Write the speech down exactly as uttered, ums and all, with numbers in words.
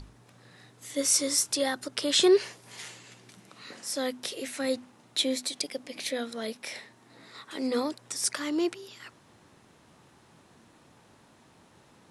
This is the application. So like if I choose to take a picture of like, I don't know, the sky maybe,